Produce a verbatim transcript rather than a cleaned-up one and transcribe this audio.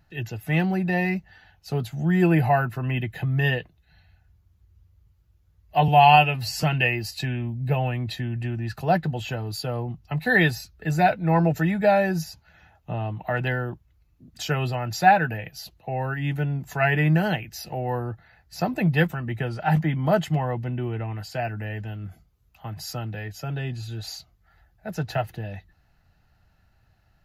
it's a family day, so it's really hard for me to commit a lot of Sundays to going to do these collectible shows. So I'm curious, is that normal for you guys? Um, are there shows on Saturdays or even Friday nights or something different? Because I'd be much more open to it on a Saturday than on Sunday. Sunday is just, that's a tough day.